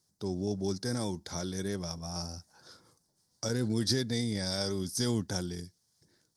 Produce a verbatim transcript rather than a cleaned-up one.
तो वो बोलते ना उठा ले रे बाबा। अरे मुझे नहीं यार, उसे उठा ले।